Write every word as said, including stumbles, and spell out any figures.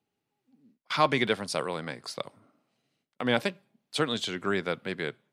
how big a difference that really makes, though. I mean, I think certainly to a degree that maybe it